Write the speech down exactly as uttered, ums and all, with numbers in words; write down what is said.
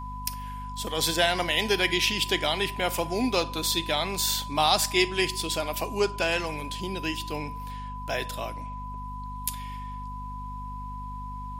sodass es einen am Ende der Geschichte gar nicht mehr verwundert, dass sie ganz maßgeblich zu seiner Verurteilung und Hinrichtung beitragen.